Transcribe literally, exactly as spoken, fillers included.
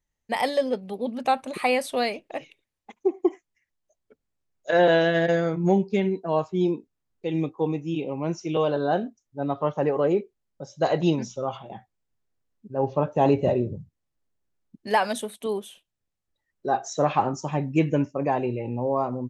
نقلل الضغوط بتاعة الحياة شوية. آه ممكن هو في فيلم كوميدي رومانسي اللي هو لا لاند ده، انا اتفرجت عليه قريب، بس ده قديم الصراحه يعني، لو اتفرجت عليه تقريبا. لا، ما شفتوش. لا الصراحه انصحك جدا تتفرج عليه، لان هو